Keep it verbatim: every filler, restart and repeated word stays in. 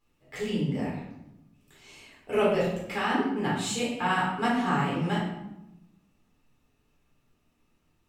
Klinger. Robert Kahn nasce a Mannheim,